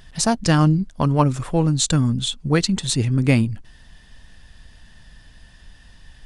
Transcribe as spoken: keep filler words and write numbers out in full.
I sat down on one of the fallen stones, waiting to see him again.